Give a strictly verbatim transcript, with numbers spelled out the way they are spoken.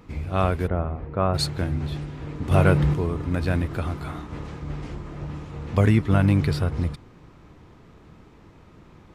आगरा, कासगंज, भरतपुर, न जाने कहाँ कहाँ बड़ी प्लानिंग के साथ निकले।